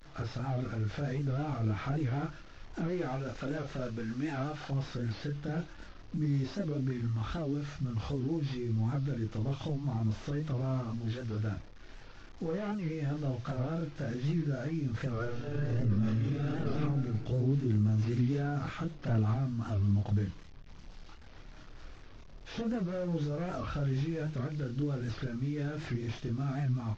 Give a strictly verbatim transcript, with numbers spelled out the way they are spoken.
أسعار الفائدة على حالها أي على ثلاثة بالمئة فاصل ستة بسبب المخاوف من خروج معدل التضخم عن السيطرة مجددا. ويعني هذا القرار تأجيل أي انفعالات مالية لأصحاب القروض المنزلية حتى العام المقبل. شدد وزراء الخارجية عدة دول إسلامية في اجتماع مع